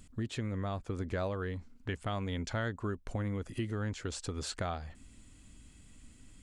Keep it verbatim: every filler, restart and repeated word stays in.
Reaching the mouth of the gallery, they found the entire group pointing with eager interest to the sky.